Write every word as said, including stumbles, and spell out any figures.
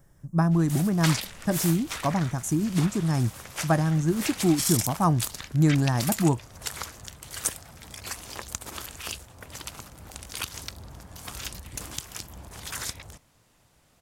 ba mươi bốn mươi năm, thậm chí có bằng thạc sĩ đúng chuyên ngành và đang giữ chức vụ trưởng phó phòng nhưng lại bắt buộc.